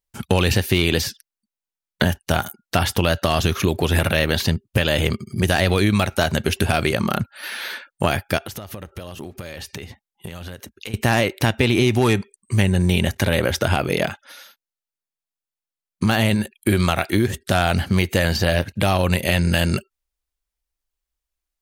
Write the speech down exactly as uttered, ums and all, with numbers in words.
oli se fiilis, että tästä tulee taas yksi luku siihen Ravensin peleihin, mitä ei voi ymmärtää, että ne pystyy häviämään, vaikka Stafford pelasi upeasti. Ja on se, että ei, tämä, tämä peli ei voi mennä niin, että Ravensista häviää. Mä en ymmärrä yhtään, miten se downi ennen